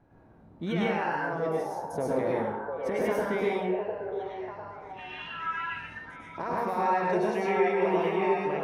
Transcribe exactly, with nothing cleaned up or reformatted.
Yeah, yeah it's, it's okay. Say something. I'm fine, just doing what you do.